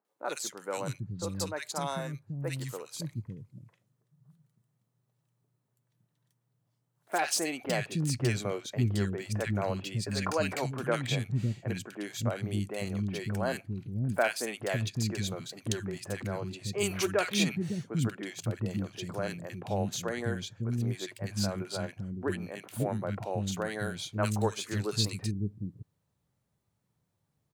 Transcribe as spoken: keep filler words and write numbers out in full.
not a supervillain. So until next time, thank you for listening. Fascinating Gadgets, Gizmos, and Gear-Based Technologies is a Glencoe production and is produced by me, Daniel J. Glenn. Fascinating Gadgets, Gizmos, and Gear-Based Technologies in production was produced by Daniel J. Glenn and Paul Sprangers, with music and sound design written and performed by Paul Sprangers. Now, of course, if you're listening to